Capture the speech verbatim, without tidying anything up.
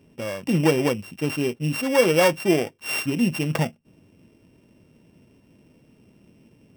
的定位问题，就是你是为了要做学历监控，